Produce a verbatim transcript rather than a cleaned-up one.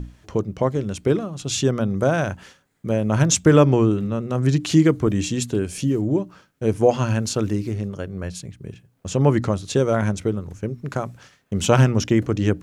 på den pågældende spiller, og så siger man, hvad, hvad når han spiller mod, når, når vi kigger på de sidste fire uger, øh, hvor har han så ligget hen rent matchningsmæssigt? Og så må vi konstatere, at hver gang han spiller nu femten kamp, jamen så er han måske på de her